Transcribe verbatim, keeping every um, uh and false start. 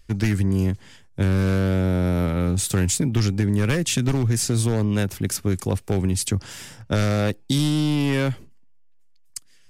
дивні е, сторінці, дуже дивні речі, другий сезон Netflix виклав повністю. Е, і